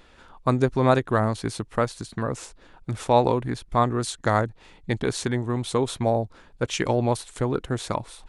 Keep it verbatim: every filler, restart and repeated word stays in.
On diplomatic grounds he suppressed his mirth, and followed his ponderous guide into a sitting-room so small that she almost filled it herself.